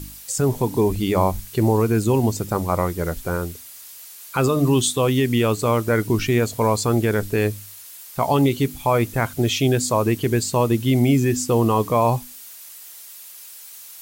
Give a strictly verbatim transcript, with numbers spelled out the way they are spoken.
سنخ و گروهیا که مورد ظلم و ستم قرار گرفتند. از آن روستایی بیازار در گوشه از خراسان گرفته تا آن یکی پای تخت نشین ساده که به سادگی میزیسته و ناگاه